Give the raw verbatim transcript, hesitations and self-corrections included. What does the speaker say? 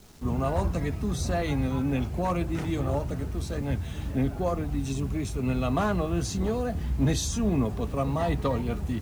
Una volta che tu sei nel, nel cuore di Dio, una volta che tu sei nel, nel cuore di Gesù Cristo, nella mano del Signore, nessuno potrà mai toglierti